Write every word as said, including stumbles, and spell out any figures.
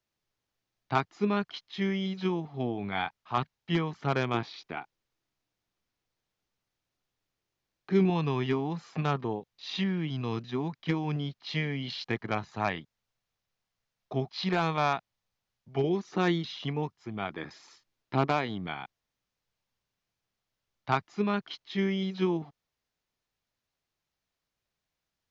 竜巻注意情報が発表されました。雲の様子など周囲の状況に注意してください。こちらは防災下妻です。ただいま竜巻注意情報